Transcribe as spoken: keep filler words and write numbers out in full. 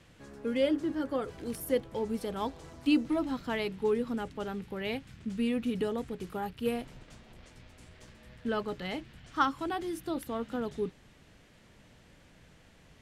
rail বিভাগৰ উচ্ছেদ অভিযানক তীব্ৰ ভাষাৰে গৰিহণা প্ৰদান কৰে বিৰোধী দলপতিগৰাকীয়ে লগতে শাসনাধিষ্ঠ চৰকাৰকো